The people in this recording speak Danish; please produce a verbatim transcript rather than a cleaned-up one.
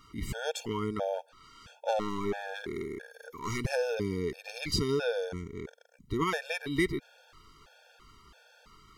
i fortrøjen, og, og, øh, og han havde øh, i det hele taget, øh, det var lidt, lidt